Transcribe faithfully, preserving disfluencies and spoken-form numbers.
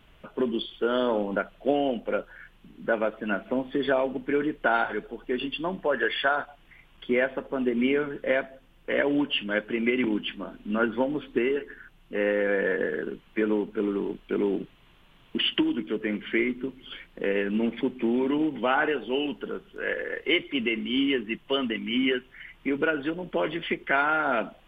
da produção, da compra, da vacinação seja algo prioritário, porque a gente não pode achar que essa pandemia é, é a última, é a primeira e última. Nós vamos ter, é, pelo, pelo, pelo estudo que eu tenho feito, é, no futuro, várias outras é, epidemias e pandemias, e o Brasil não pode ficar